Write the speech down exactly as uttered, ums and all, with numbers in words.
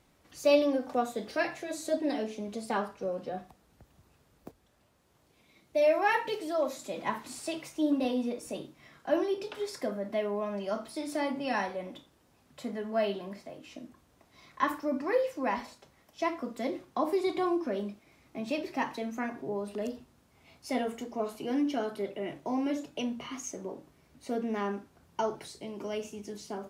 sailing across the treacherous Southern Ocean to South Georgia. They arrived exhausted after sixteen days at sea, only to discover they were on the opposite side of the island to the whaling station. After a brief rest, Shackleton, Officer Tom Crean, and ship's captain Frank Worsley set off to cross the uncharted and almost impassable Southern Alps and glaciers of South